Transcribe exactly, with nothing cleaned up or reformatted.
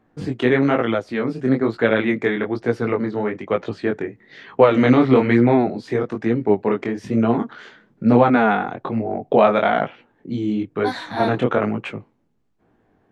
Si quiere una relación, se tiene que buscar a alguien que le guste hacer lo mismo veinticuatro siete, o al menos lo mismo cierto tiempo, porque si no, no van a como cuadrar y pues van a Ajá. chocar mucho.